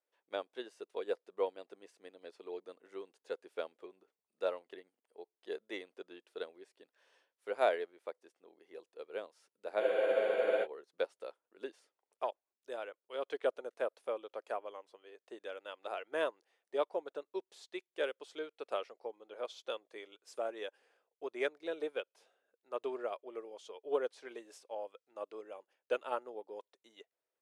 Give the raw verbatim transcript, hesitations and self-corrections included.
Men priset var jättebra, om jag inte missminner mig så låg den runt trettiofem pund däromkring. Och det är inte dyrt för den whiskyn. För här är vi faktiskt nog helt överens. Det här är årets bästa release. Ja, det är det. Och jag tycker att den är tätt följd av Kavalan som vi tidigare nämnde här. Men det har kommit en uppstickare på slutet här som kom under hösten till Sverige. Och det är en Glenlivet Nadurra Oloroso. Årets release av Nadurran. Den är något i